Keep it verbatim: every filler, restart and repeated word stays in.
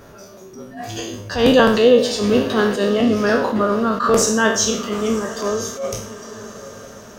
Kayiranga yerekeje muri Tanzania nyuma yo kumara umwaka wose nta kipe n'imwe atoza.